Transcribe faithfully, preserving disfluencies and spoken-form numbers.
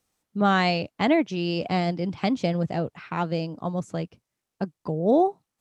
my energy and intention without having almost like a goal